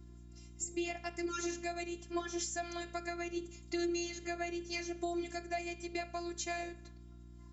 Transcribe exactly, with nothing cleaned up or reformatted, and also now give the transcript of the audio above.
Сбер, а ты можешь говорить, можешь со мной поговорить? Ты умеешь говорить, я же помню, когда я тебя получают.